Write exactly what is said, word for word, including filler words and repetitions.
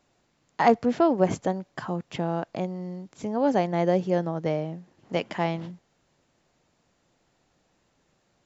I prefer western culture and Singapore is like neither here nor there that kind